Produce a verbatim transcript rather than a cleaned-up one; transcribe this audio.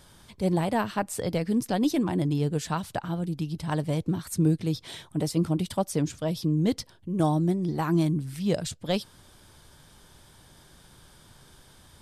Denn leider hat es der Künstler nicht in meine Nähe geschafft, aber die digitale Welt macht's möglich. Und deswegen konnte ich trotzdem sprechen mit Norman Langen. Wir sprechen